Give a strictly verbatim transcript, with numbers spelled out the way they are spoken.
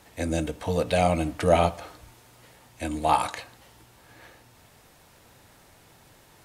and then to pull it down and drop and lock.